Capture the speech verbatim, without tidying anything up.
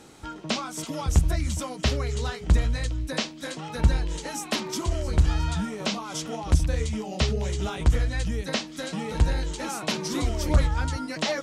My squad stays on point like that, that, that, that, that, that. It's the joint. Yeah, my squad stay on point like that, that, that, that, that, that. It's the Detroit. I'm in your area.